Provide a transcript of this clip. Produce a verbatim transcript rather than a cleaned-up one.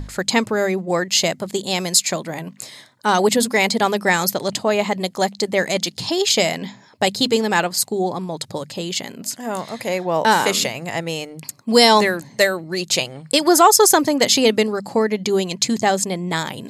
for temporary wardship of the Ammons children, uh, which was granted on the grounds that LaToya had neglected their education by keeping them out of school on multiple occasions. Oh, okay. Well, um, fishing, I mean, well, they're they're reaching. It was also something that she had been recorded doing in two thousand nine.